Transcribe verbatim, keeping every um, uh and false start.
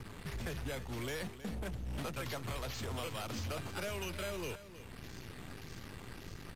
Ja, culer. No té cap relació amb el Barça. Doncs treu-lo, treu-lo.